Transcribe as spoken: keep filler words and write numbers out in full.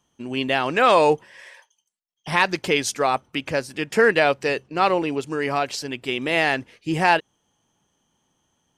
we now know, had the case dropped because it turned out that not only was Murray Hodgson a gay man, he had